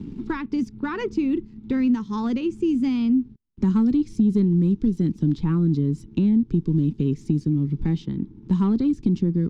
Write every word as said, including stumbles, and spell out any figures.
Practice gratitude during the holiday season. The holiday season may present some challenges, and people may face seasonal depression. The holidays can trigger